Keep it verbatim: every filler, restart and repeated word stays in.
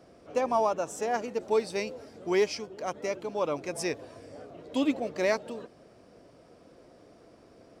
até Mauá da Serra e depois vem o eixo até Camorão. Quer dizer, tudo em concreto.